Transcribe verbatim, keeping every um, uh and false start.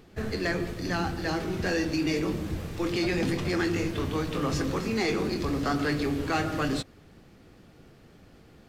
La, la, la ruta del dinero, porque ellos efectivamente esto, todo esto lo hacen por dinero y por lo tanto hay que buscar cuáles son